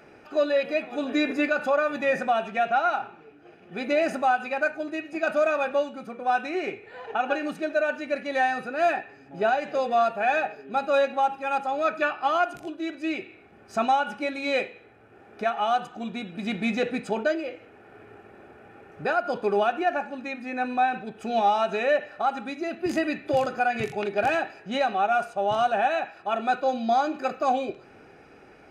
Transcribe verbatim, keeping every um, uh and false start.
को लेके कुलदीप जी का छोरा विदेश भाग गया था, विदेश भाग गया था कुलदीप जी का छोरा, भाई बहू क्यों छुटवा दी और बड़ी मुश्किल से राजी करके ले आए उसने। यही तो बात है। मैं तो एक बात कहना चाहूंगा, क्या आज कुलदीप जी समाज के लिए, क्या आज कुलदीप जी बीजेपी छोड़ेंगे? ब्याह तो तोड़वा दिया था कुलदीप जी ने, मैं पूछूं आज आज बीजेपी से भी तोड़ करेंगे कौन करें, ये हमारा सवाल है। और मैं तो मांग करता हूं